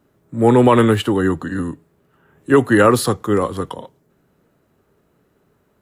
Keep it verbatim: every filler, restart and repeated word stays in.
モノマネの人がよく言う。よくやる桜坂。